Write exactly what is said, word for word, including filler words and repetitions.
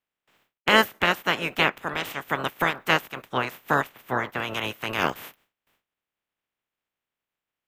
It is best that you get permission from the front desk employees first before doing anything else.